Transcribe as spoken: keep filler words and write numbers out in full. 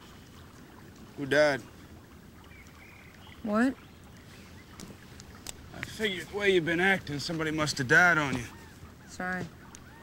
Who died? What? I figured the way you've been acting, somebody must have died on you. Sorry.